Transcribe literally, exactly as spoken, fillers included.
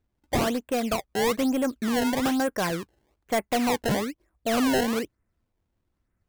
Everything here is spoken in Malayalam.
പാലിക്കേണ്ട ഏതെങ്കിലും നിയന്ത്രണങ്ങൾക്കായി ചട്ടങ്ങൾക്കായി ഓൺലൈനിൽ